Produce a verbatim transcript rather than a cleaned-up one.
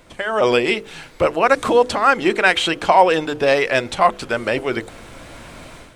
Terribly, but what a cool time. You can actually call in today and talk to them, maybe with a